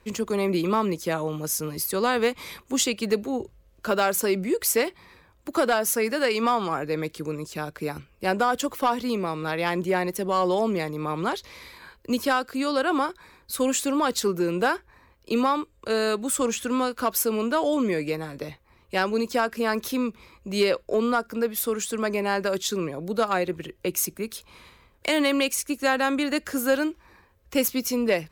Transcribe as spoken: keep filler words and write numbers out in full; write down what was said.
çok önemli değil. İmam nikahı olmasını istiyorlar ve bu şekilde bu kadar sayı büyükse bu kadar sayıda da imam var demek ki bu nikah kıyan. Yani daha çok fahri imamlar, yani Diyanete bağlı olmayan imamlar nikah kıyıyorlar ama soruşturma açıldığında imam e, bu soruşturma kapsamında olmuyor genelde. Yani bu nikah kıyan kim diye onun hakkında bir soruşturma genelde açılmıyor. Bu da ayrı bir eksiklik. En önemli eksikliklerden biri de kızların tespitinde.